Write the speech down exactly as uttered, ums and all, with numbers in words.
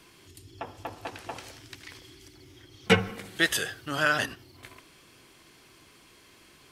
Bitte, nur herein.